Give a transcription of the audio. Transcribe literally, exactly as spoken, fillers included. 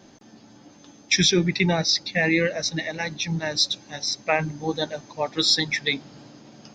Chusovitina's career as an elite gymnast has spanned more than a quarter-century.